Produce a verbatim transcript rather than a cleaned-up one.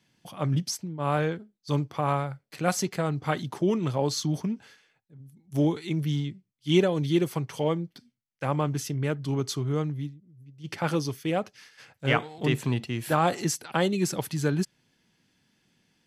auch am liebsten mal so ein paar Klassiker, ein paar Ikonen raussuchen, wo irgendwie jeder und jede von träumt, da mal ein bisschen mehr drüber zu hören, wie, wie die Karre so fährt. Ja, äh, definitiv. Da ist einiges auf dieser Liste.